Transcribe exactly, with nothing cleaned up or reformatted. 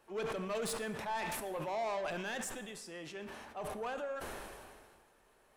with the most impactful of all, and that's the decision of whether